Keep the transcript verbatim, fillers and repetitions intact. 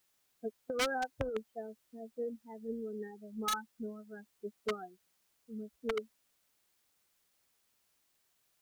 But store up for yourselves treasure in heaven where neither moth nor rust destroys, and which is